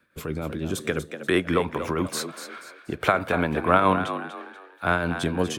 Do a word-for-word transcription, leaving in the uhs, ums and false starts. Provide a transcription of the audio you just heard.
For example, you just get a big lump of roots, you plant them in the ground, and you mulch